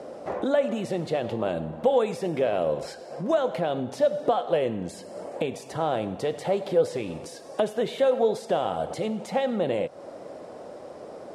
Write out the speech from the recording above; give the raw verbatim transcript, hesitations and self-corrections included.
Ladies and gentlemen, boys and girls, welcome to Butlins. It's time to take your seats as the show will start in ten minutes.